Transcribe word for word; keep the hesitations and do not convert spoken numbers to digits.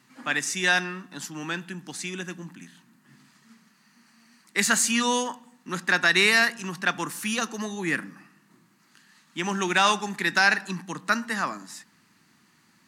parecían en su momento imposibles de cumplir. Esa ha sido nuestra tarea y nuestra porfía como gobierno, y hemos logrado concretar importantes avances.